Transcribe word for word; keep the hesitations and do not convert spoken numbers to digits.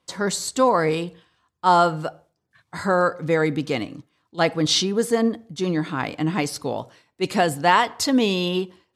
her story of her very beginning, like when she was in junior high and high school, because that to me,